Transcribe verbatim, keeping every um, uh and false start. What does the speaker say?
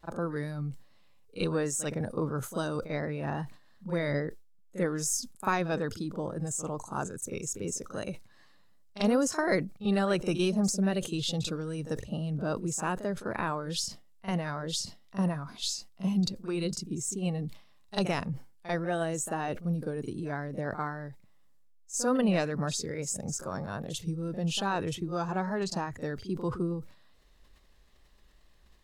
upper room. It was like an overflow area where there was five other people in this little closet space, basically. And it was hard. You know, like they gave him some medication to relieve the pain, but we sat there for hours and hours and hours and waited to be seen. And again, I realized that when you go to the E R, there are so many other more serious things going on. There's people who have been shot. There's people who had a heart attack. There are people who